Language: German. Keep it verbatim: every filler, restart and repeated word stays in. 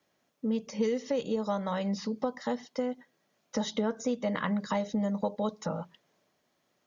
Mit Hilfe ihrer neuen Superkräfte zerstört sie den angreifenden Roboter.